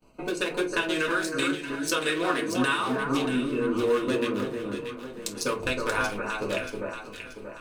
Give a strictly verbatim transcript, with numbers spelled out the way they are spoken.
campus at Kutztown University Sunday mornings, now in your living room. So thanks for having us today.